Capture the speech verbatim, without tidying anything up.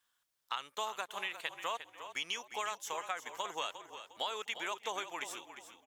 আন্তঃগাঁথনিৰ ক্ষেত্ৰত বিনিয়োগ কৰাত চৰকাৰ বিফল হোৱাত মই অতি বিৰক্ত হৈ পৰিছো।